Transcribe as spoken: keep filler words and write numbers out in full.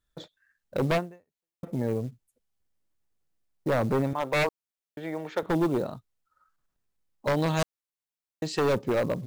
E, ben de yapmıyorum. Ya benim ha- bazı yumuşak olur ya. Onu her şey yapıyor adam.